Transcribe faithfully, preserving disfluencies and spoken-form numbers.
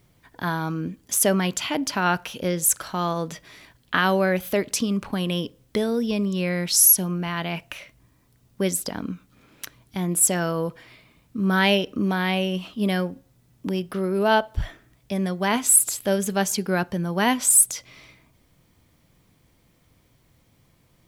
Um, so my TED Talk is called Our thirteen point eight billion Year Somatic Wisdom. And so my, my, you know, we grew up in the West, those of us who grew up in the West,